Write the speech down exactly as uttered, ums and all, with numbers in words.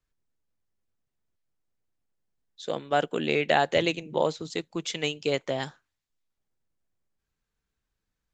सोमवार को लेट आता है लेकिन बॉस उसे कुछ नहीं कहता है।